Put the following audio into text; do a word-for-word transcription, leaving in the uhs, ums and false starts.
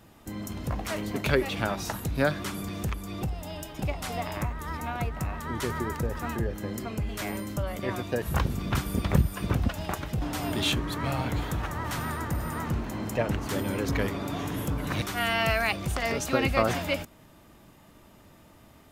The coach house, yeah? To get to there, you can either... You go through the thirty-three, I think. Come here and follow it down. Go for thirty. Bishop's Park. Down this way, no, let's go. Uh, right, so, so do you want to go to fifty?